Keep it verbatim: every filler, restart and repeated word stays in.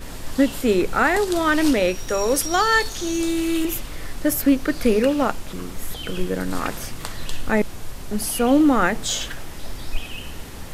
Let's see, I want to make those Latkes. The sweet potato Latkes, believe it or not. I love them so much.